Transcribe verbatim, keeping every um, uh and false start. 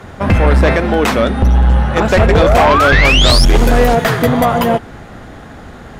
For second motion, and technical foul on ground. Tinamaan niya.